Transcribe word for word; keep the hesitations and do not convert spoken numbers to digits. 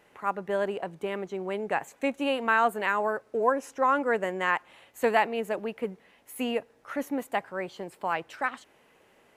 Probability of damaging wind gusts, fifty-eight miles an hour or stronger than that. So that means that we could see Christmas decorations fly, trash